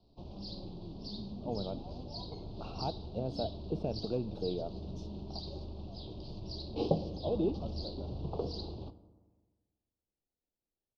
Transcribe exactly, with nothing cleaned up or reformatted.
Oh mein Gott. Hat er, ist er, ist er ein Brillenträger? Auch nicht?